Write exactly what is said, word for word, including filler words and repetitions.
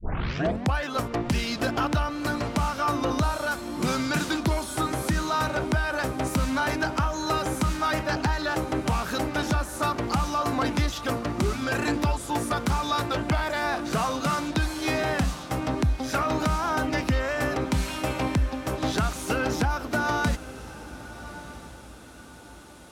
Байлық дейді адамның бағалылары, өмірдің тосын сыйлары бәрі. Сынайды Алла, сынайды әлі, бақытты жасап ала алмайды ешкім. Өмірің таусылса қалады бәрі. Жалған дүние, жалған екен, жақсы жағдай.